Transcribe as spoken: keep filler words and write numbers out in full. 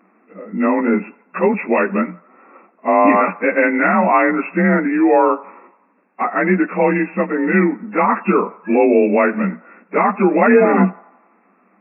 uh, known as Coach Whiteman. Uh, yeah. And now I understand you are, I need to call you something new, Doctor Lowell Whiteman. Doctor Whiteman yeah. is